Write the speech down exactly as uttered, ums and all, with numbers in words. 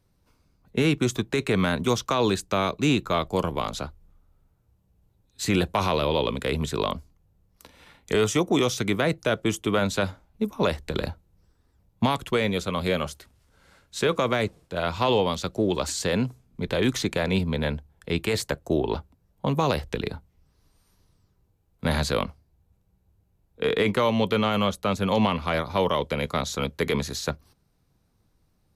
Ei pysty tekemään, jos kallistaa liikaa korvaansa sille pahalle ololle, mikä ihmisillä on. Ja jos joku jossakin väittää pystyvänsä, niin valehtelee. Mark Twain jo sanoi hienosti. Se, joka väittää haluavansa kuulla sen, mitä yksikään ihminen ei kestä kuulla, on valehtelija. Näinhän se on. Enkä ole muuten ainoastaan sen oman haurauteni kanssa nyt tekemisissä.